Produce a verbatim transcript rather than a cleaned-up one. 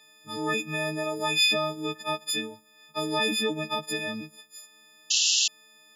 The white man Elisha looked up to, Elijah went up to him.